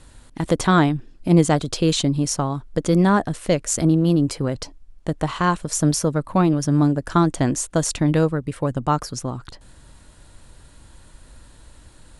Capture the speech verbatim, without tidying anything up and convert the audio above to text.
At the time, in his agitation he saw, but did not affix any meaning to it, that the half of some silver coin was among the contents thus turned over before the box was locked.